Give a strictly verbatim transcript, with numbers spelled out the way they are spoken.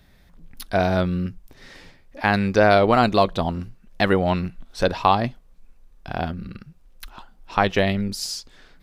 Um, and uh, when I'd logged on, everyone said hi. Um, hi, James.